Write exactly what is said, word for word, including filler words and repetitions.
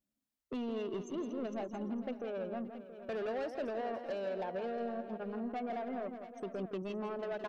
Y, y sí, sí, o sea, son gente que, bueno, pero luego eso, luego eh, la veo, normalmente ya la veo, si coincidimos de vacaciones